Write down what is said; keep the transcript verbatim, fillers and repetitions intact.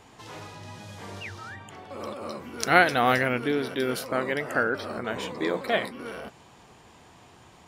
Alright, now all I gotta do is do this without getting hurt, and I should be okay.